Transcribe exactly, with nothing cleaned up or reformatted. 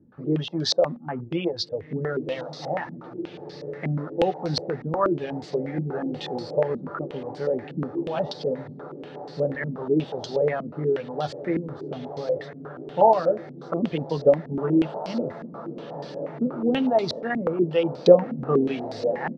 gives you some idea as to where they're at, and opens the door then for you then to pose a couple of very key questions when their belief is way out here in left field someplace, or some people don't believe anything. But when they say they don't believe that,